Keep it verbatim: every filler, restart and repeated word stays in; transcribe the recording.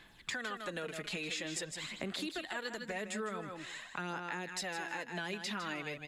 Turn off the notifications and, and keep it out of the bedroom uh, at uh, at nighttime.